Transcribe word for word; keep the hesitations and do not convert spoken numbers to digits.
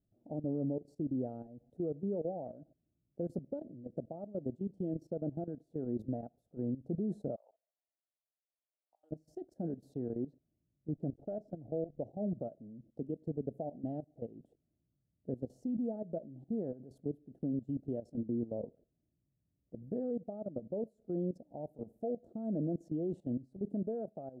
on the remote C D I to a V O R, there's a button at the bottom of the G T N seven hundred series map screen to do so. On the six hundred series, we can press and hold the home button to get to the default nav page. There's a C D I button here to switch between G P S and B L O C. The very bottom of both screens offer full-time enunciation so we can verify